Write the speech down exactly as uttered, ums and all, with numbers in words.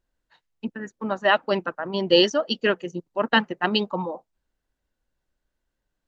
Entonces uno se da cuenta también de eso y creo que es importante también como